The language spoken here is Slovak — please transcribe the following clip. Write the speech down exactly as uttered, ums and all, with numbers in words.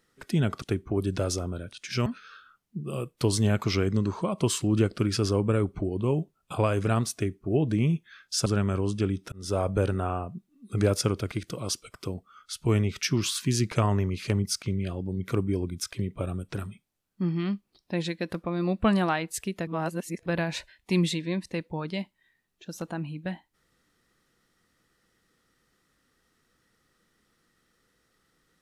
inak to tej pôde dá zamerať. Čiže to znie akože jednoducho a to sú ľudia, ktorí sa zaoberajú pôdou, ale aj v rámci tej pôdy sa zrejme rozdelí ten záber na viacero takýchto aspektov spojených či už s fyzikálnymi, chemickými alebo mikrobiologickými parametrami. Mhm. Takže keď to poviem úplne laicky, tak vlastne si zberáš tým živým v tej pôde, čo sa tam hýbe?